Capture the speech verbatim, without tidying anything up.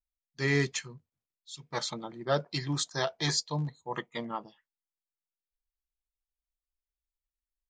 De hecho, su personalidad ilustra esto mejor que nada.